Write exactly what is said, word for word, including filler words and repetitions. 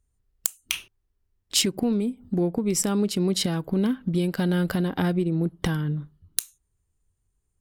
kikumi bw'okubisaamu kimu kyakuna byenkanankana abiri mu ttaano.